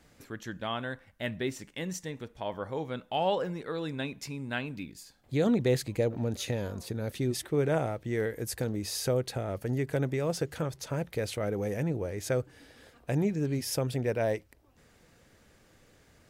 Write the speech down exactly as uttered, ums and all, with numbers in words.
with Richard Donner and Basic Instinct with Paul Verhoeven, all in the early nineteen nineties. You only basically get one chance. You know, if you screw it up, you're it's going to be so tough. And you're going to be also kind of typecast right away anyway. So I needed to be something that I